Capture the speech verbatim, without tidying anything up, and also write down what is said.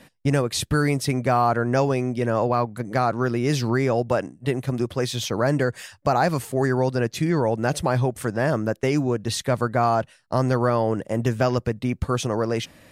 you know, experiencing God or knowing, you know, wow, God really is real, but didn't come to a place of surrender. But I have a four-year-old and a two-year-old, and that's my hope for them, that they would discover God on their own and develop a deep personal relationship.